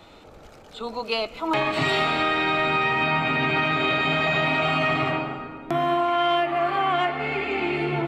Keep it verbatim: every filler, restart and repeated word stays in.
조국의 평화.